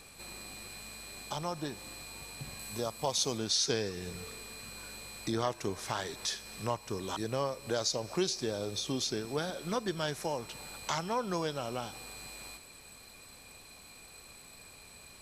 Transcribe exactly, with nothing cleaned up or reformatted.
And not the, the apostle is saying, you have to fight, not to lie. You know, there are some Christians who say, well, not be my fault. I'm not knowing Allah.